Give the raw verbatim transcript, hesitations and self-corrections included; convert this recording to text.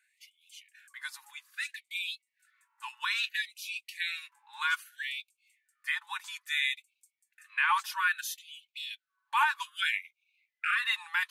Because if we think deep, the way M G K left Rig, did what he did, and now trying to steal it. By the way, I didn't mention